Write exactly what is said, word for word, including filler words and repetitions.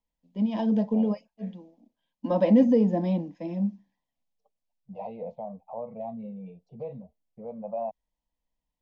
الدنيا اخده كل واحد وما بقيناش زي زمان، فاهم؟ دي حقيقة فعلا، الحوار يعني كبرنا كبرنا بقى.